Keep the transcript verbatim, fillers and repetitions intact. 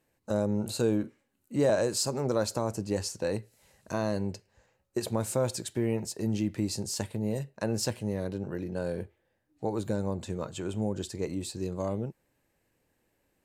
Um, so yeah, it's something that I started yesterday, and it's my first experience in G P since second year. And in second year, I didn't really know what was going on too much. It was more just to get used to the environment.